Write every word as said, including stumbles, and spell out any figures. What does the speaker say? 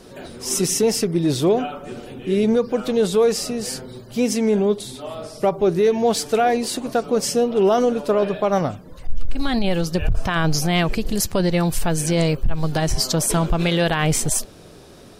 se sensibilizou e me oportunizou esses quinze minutos para poder mostrar isso que está acontecendo lá no litoral do Paraná. De que maneira os deputados, né, o que, que eles poderiam fazer aí para mudar essa situação, para melhorar essas?